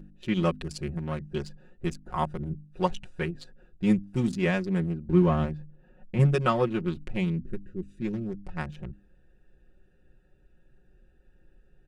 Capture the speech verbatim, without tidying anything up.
She loved to see him like this, his confident, flushed face, the enthusiasm in his blue eyes, and the knowledge of his pain cooked her feeling with passion.